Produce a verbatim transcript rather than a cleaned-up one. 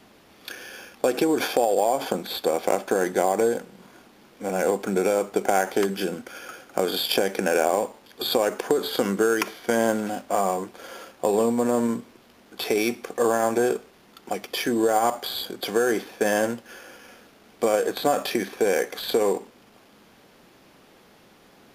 like it would fall off and stuff after I got it, and I opened it up, the package, and I was just checking it out. So I put some very thin um, aluminum tape around it, like two wraps. It's very thin, but it's not too thick. So